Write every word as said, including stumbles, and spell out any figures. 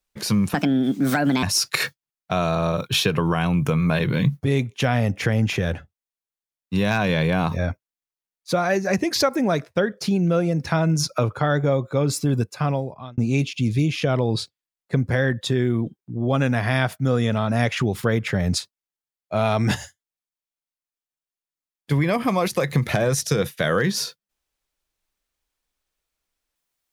some fucking Romanesque uh, shit around them, maybe. Big, giant train shed. Yeah, yeah, yeah. Yeah. So I, I think something like thirteen million tons of cargo goes through the tunnel on the H G V shuttles compared to one and a half million on actual freight trains. Um, Do we know how much that compares to ferries?